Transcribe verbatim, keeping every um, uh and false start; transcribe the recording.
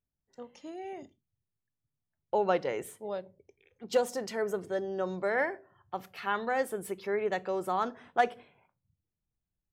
Okay. Oh my days. What? Just in terms of the number of cameras and security that goes on, like